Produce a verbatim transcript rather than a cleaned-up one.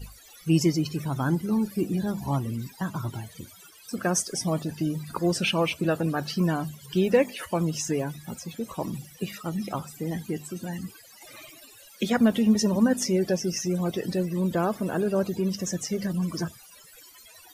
wie sie sich die Verwandlung für ihre Rollen erarbeiten. Zu Gast ist heute die große Schauspielerin Martina Gedeck. Ich freue mich sehr. Herzlich willkommen. Ich freue mich auch sehr, hier zu sein. Ich habe natürlich ein bisschen rumerzählt, dass ich Sie heute interviewen darf. Und alle Leute, denen ich das erzählt habe, haben gesagt,